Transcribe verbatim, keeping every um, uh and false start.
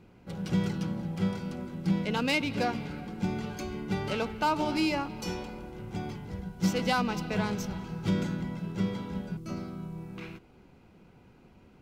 En América, el octavo día se llama esperanza.